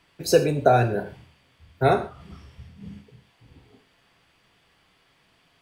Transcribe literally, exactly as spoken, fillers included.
sa bintana. Ha?